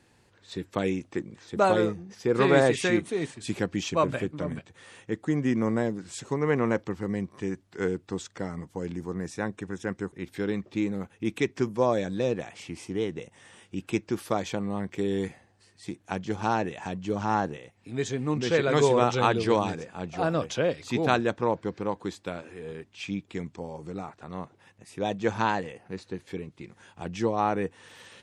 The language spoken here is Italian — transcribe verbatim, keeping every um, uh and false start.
Se fai, te, se, Beh, fai se rovesci sì, sì, sì, si capisce vabbè, perfettamente vabbè. E quindi non è, secondo me non è propriamente eh, toscano poi il livornese, anche per esempio il fiorentino, il che tu vuoi allora ci si vede, il che tu fai c'hanno anche sì, a giocare, a giocare. Invece non Invece c'è la gorgia a giocare, a giocare. Ah no, c'è. Si come? Taglia proprio però questa eh, C che è un po' velata, no? Si va a giocare, questo è il fiorentino, a giocare.